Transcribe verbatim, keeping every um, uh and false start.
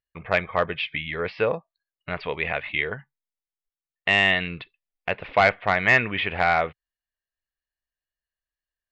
prime carbon should be uracil, and that's what we have here. And at the five prime end, we should have